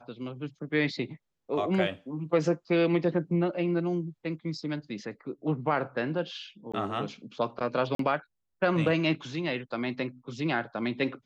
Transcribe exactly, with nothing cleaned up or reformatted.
mas os escorpiões sim. Okay. Uma, uma coisa que muita gente não, ainda não tem conhecimento disso é que os bartenders, uh-huh. o, o pessoal que está atrás de um bar, também sim. é cozinheiro, também tem que cozinhar, também tem que